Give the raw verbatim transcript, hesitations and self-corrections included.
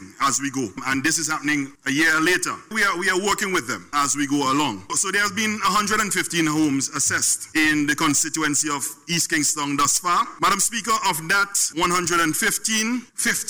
as we go. And this is happening a year later. We are we are working with them as we go along. So there has been one hundred fifteen homes assessed in the constituency of East Kingston thus far. Madam Speaker, of that one hundred fifteen, fifty